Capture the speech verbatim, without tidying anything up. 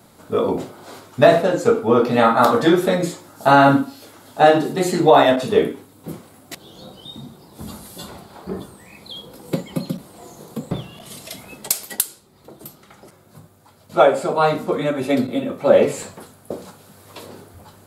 little methods of working out how to do things, um, and this is what I had to do. Right, so by putting everything into place,